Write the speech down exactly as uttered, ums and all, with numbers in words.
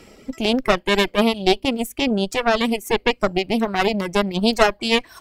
clean करते रहते हैं, लेकिन इसके नीचे वाले हिस्से पे कभी भी हमारी नजर नहीं जाती है